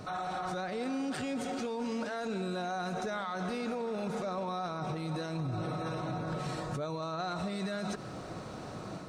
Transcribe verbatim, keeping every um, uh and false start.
فإن خفتم ألا تعدلوا فواحدة فواحدة